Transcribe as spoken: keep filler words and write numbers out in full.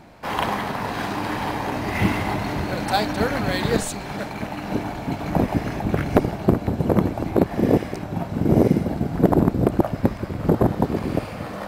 Got a tight turning radius.